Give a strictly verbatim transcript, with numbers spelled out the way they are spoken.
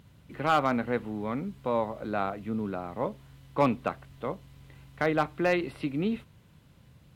gravan revuon por la junularo, Contacto, kaj la plej signif